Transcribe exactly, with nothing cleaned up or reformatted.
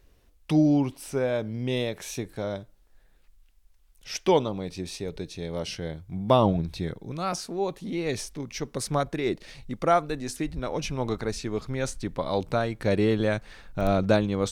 Турция, Мексика. Что нам эти все вот эти ваши баунти? У нас вот есть тут что посмотреть. И правда, действительно, очень много красивых мест, типа Алтай, Карелия, Дальний Восток.